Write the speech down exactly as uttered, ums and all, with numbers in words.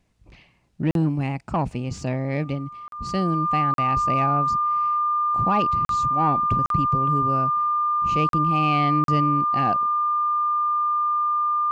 room where coffee is served, and soon found ourselves quite swamped with people who were shaking hands and uh,